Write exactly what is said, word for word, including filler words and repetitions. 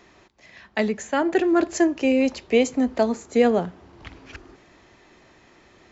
александр марцинкевич песня толстела